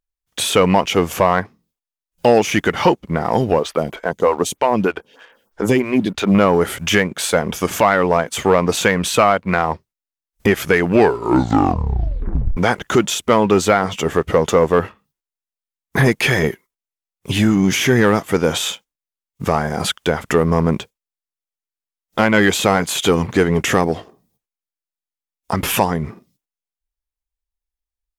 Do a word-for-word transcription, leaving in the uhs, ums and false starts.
So much of Vi. All she could hope now was that Echo responded. They needed to know if Jinx and the Firelights were on the same side now. If they were, that could spell disaster for Piltover. Hey, Kate, you sure you're up for this? Vi asked after a moment. I know your side's still giving you trouble. I'm fine.